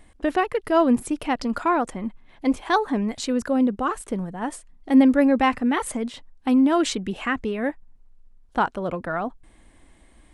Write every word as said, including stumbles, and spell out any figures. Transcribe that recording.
But if I could go and see Captain Carleton and tell him that she was going to Boston with us, and then bring her back a message, I know she'd be happier," thought the little girl.